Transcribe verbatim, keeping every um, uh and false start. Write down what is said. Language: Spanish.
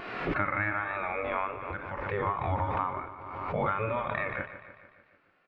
Carrera en la Unión Deportiva Orotava, jugando entre